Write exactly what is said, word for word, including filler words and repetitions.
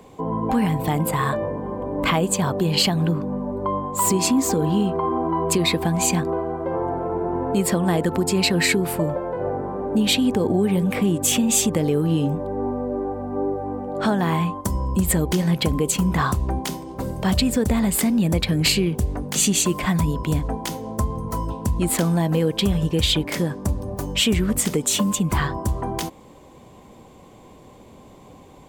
不染繁杂，抬脚便上路，随心所欲就是方向。你从来都不接受束缚，你是一朵无人可以牵系的流云。后来你走遍了整个青岛，把这座待了三年的城市细细看了一遍。你从来没有这样一个时刻是如此的亲近它。